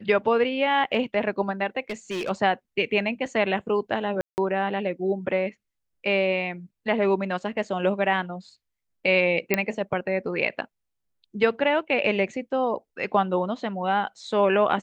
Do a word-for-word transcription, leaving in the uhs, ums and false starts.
yo podría este, recomendarte que sí, o sea, ti- tienen que ser las frutas, las verduras, las legumbres, eh, las leguminosas que son los granos, eh, tienen que ser parte de tu dieta. Yo creo que el éxito eh, cuando uno se muda solo